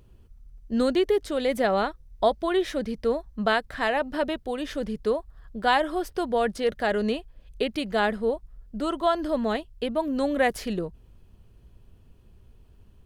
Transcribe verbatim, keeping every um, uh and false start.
নদীতে চলে যাওয়া অপরিশোধিত বা খারাপভাবে পরিশোধিত গার্হস্থ্য বর্জ্যের কারণে এটি গাঢ়, দুর্গন্ধময় এবং নোংরা ছিল।